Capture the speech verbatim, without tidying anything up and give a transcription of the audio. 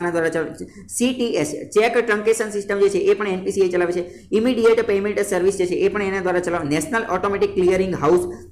દ્વારા ચાલે છે। સીટીએસ ચેક ટ્રંકેશન સિસ્ટમ જે છે એ પણ એનપીસીઆઈ ચલાવે છે। ઇમિડિયેટ પેમેન્ટ સર્વિસ જે છે એ પણ એના દ્વારા ચલાવે। National automatic clearing house